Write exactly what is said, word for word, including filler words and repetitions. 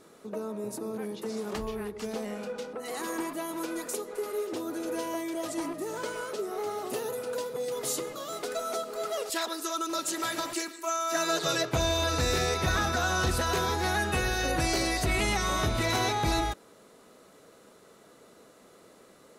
부담의 소리를 띄워버릴게. 내 안에 담은 약속들이 모두 다 이루어진다면 다른 고민 없이 맘껏 웃고 가. 잡은 손은 놓지 말고 keep on 잡아줘 내 벌레가 더 이상은 들리지 않게끔.